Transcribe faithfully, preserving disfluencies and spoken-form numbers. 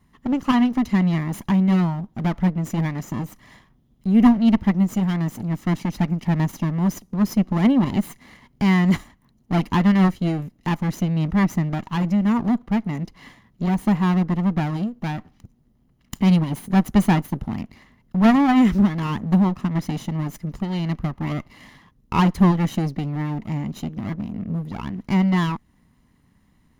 I've been climbing for ten years. I know about pregnancy harnesses. You don't need a pregnancy harness in your first or second trimester, most most people anyways. And, like, I don't know if you've ever seen me in person, but I do not look pregnant. Yes, I have a bit of a belly, but anyways, that's besides the point. Whether I am or not, the whole conversation was completely inappropriate. I told her she was being rude, and she ignored me and moved on. And now